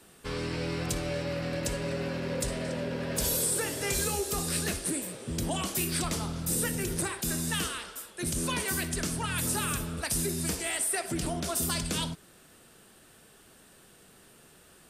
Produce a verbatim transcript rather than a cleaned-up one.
Said they load no clipping, all the color. Said they pack the nine. They fire at your prime time like sleeping gas. Every home was like out.